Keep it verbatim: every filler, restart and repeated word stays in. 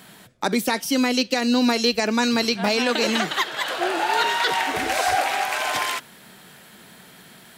अभी साक्षी मलिक, अन्नू मलिक, अरमान मलिक भाई लोग हैं ना।